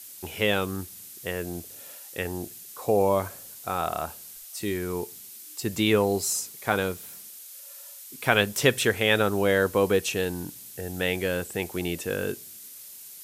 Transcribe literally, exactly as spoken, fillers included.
him and and Kor uh, to to deals kind of kind of tips your hand on where Bobic and and Manga think we need to